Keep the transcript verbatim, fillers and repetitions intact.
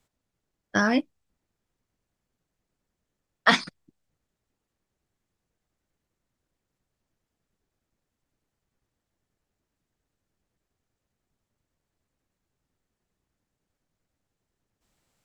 Đấy.